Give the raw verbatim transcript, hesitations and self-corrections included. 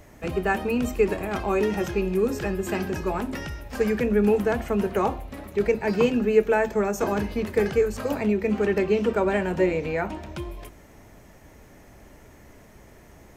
Like that means that the oil has been used and the scent is gone. So you can remove that from the top. You can again reapply thoda sa aur heat karke usko, and you can put it again to cover another area.